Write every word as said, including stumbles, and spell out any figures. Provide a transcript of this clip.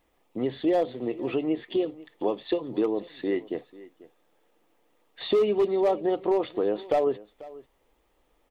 не связанный уже ни с кем во всем белом свете. Все его неладное прошлое осталось